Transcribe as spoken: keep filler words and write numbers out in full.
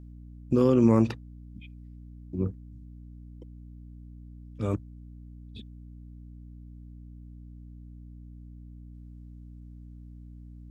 Doğru, mantıklı. An-